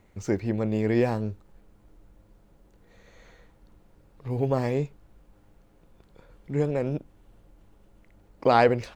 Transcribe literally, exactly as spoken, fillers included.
หนังสือพิมพ์วันนี้หรือยังรู้ไหมเรื่องนั้นกลายเป็น